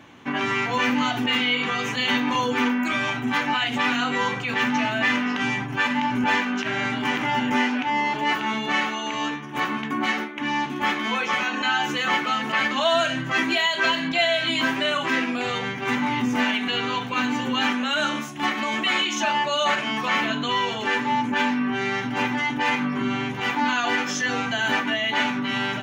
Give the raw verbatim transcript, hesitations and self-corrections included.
O mapeiro levou o troco mais bravo que um tchan. Hoje nasceu o plantador e é daquele meu irmão que sai dando com as suas mãos num bicho corcoviador. Ao chão da velha